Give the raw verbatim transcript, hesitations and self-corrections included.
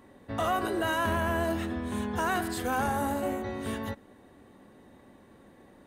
All my life I've tried.